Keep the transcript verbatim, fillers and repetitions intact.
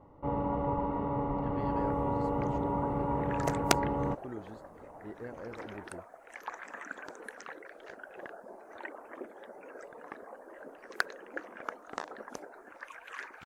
écologiste et R R D P.